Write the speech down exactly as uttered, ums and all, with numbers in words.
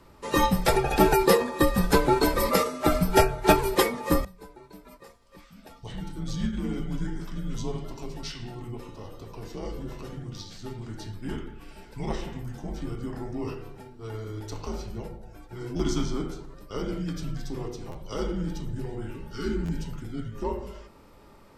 وحيد تنزيل مدير إقليمي وزارة الثقافة والشباب والرياضة قطاع الثقافة لإقليم مرزازان وراتنبيل. نرحب بكم في هذه الربوع الثقافية. ورزازات عالمية بتراثها، عالمية بنورها، عالمية كذلك